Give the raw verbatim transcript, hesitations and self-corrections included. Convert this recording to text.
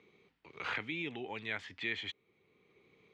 chvíľu, oni asi tiež